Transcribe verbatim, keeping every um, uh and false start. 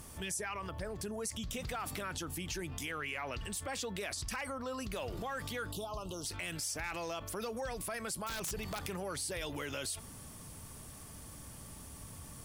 Miss out on the Pendleton Whiskey Kickoff Concert featuring Gary Allen and special guest Tiger Lily Gold. Mark your calendars and saddle up for the world-famous Miles City Bucking Horse Sale where the